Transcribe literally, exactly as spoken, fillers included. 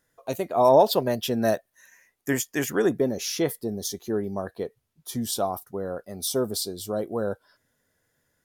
I think I'll also mention that there's there's really been a shift in the security market to software and services, right? Where